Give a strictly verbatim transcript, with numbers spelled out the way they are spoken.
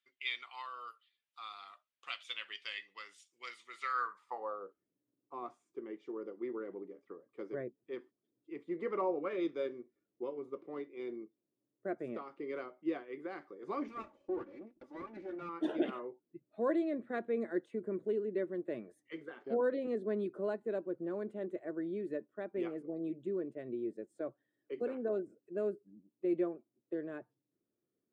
in our uh, preps and everything was was reserved for us to make sure that we were able to get through it. Because if, right. if if you give it all away, then what was the point in prepping stocking it. it up? Yeah, exactly. As long as you're not hoarding, as long as you're not, you know, hoarding and prepping are two completely different things. Exactly. Hoarding is when you collect it up with no intent to ever use it. Prepping yeah. is when you do intend to use it. So exactly. putting those those they don't they're not